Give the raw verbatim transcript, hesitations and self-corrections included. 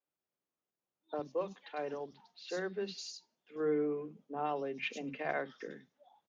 A book titled Service Through Knowledge and Character.